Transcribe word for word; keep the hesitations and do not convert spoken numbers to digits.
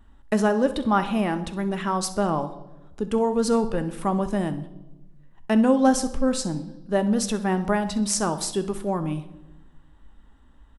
As I lifted my hand to ring the house bell, the door was opened from within, and no less a person than Mister Van Brandt himself stood before me.